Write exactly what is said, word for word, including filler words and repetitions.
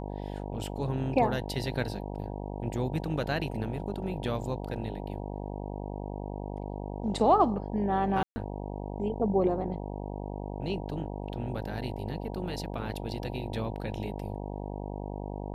उसको हम क्या? थोड़ा अच्छे से कर सकते हैं। जो भी तुम बता रही थी ना मेरे को, तुम एक जॉब वॉब करने लगी हो। जॉब? ना ना, हाँ ये कब बोला मैंने? नहीं, तुम तुम बता रही थी ना कि तुम ऐसे पाँच बजे तक एक जॉब कर लेती हो।